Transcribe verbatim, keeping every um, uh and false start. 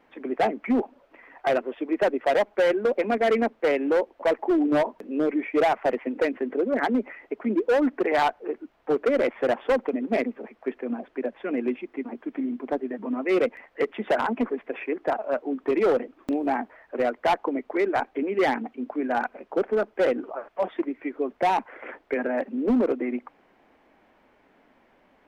possibilità in più. Hai la possibilità di fare appello e magari in appello qualcuno non riuscirà a fare sentenza entro due anni e quindi oltre a eh, poter essere assolto nel merito, e questa è un'aspirazione legittima che tutti gli imputati devono avere, eh, ci sarà anche questa scelta eh, ulteriore. In una realtà come quella emiliana, in cui la eh, Corte d'Appello ha poste difficoltà per eh, il numero dei ricorsi